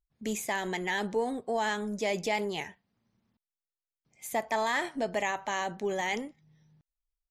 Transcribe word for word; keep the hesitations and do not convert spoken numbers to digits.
bisa menabung uang jajannya. Setelah beberapa bulan,